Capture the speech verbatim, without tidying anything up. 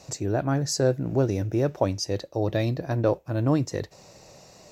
to let my servant William be appointed, ordained, and, and anointed.